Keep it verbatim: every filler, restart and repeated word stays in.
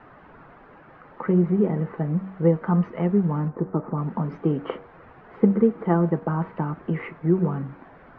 Crazy Elephant welcomes everyone to perform on stage. Simply tell the bar staff if you want.